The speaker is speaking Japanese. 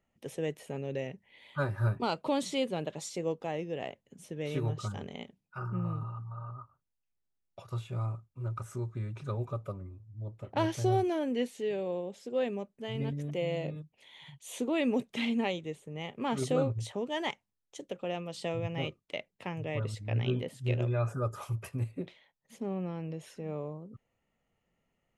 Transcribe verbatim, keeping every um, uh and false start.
と滑ってたので、はいはい。まあ今シーズンはだからよん、ごかいぐらい滑りよん、ました5回。ね。あうん。あ、今年はなんかすごく雪が多かったのに、もった、もっあ、そうたいない。なんですよ。すごいもったいなくて、ええ、すごいもったいないですね。まあ、しょう、すごい。しょうがない。ちょっとこれはもうしょうがないっこて考えるれしかないんで巡り、すけど。巡り合わせだと思ってね。そうなんですよ。